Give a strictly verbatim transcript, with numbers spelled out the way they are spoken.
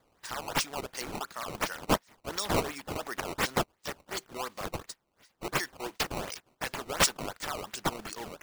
how much you want to pay per common journal, and they'll show you coverage options that make your budget. Book your quote today at progressive dot com to join the over